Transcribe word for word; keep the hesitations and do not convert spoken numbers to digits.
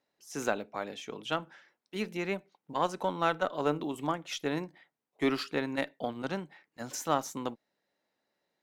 sizlerle paylaşıyor olacağım. Bir diğeri, bazı konularda alanında uzman kişilerin görüşlerine, onların nasıl aslında